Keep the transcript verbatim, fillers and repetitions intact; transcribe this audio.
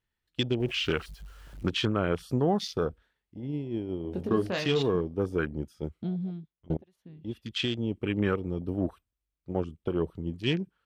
скидывать шерсть, начиная с носа и вдоль тела до задницы. Угу. И в течение примерно двух, может, трех недель